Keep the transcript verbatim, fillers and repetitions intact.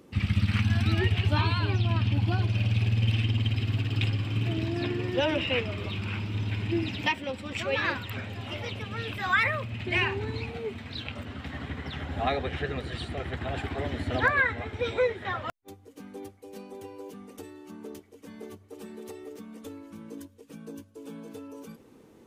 يلا حلو والله. تعرف لو طول شوية كيف تبون تصوروا؟ لا لو عجبك الفيديو ما تنساش تشترك في القناة. شكرا والسلام عليكم.